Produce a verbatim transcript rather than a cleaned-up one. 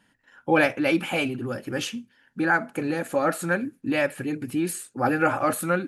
هو لع- لعيب حالي دلوقتي ماشي، بيلعب، كان لعب في ارسنال، لعب في ريال بيتيس، وبعدين راح ارسنال،